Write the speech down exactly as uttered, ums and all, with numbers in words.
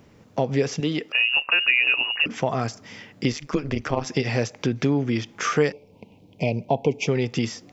Obviously, for us, it's good because it has to do with trade and opportunities.